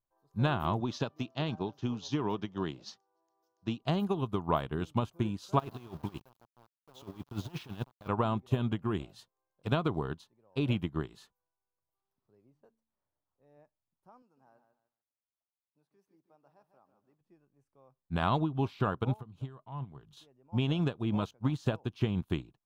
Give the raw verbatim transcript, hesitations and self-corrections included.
Now we set the angle to zero degrees. The angle of the riders must be slightly oblique, so we position it at around ten degrees. In other words, eighty degrees. Now we will sharpen from here onwards, meaning that we must reset the chain feed.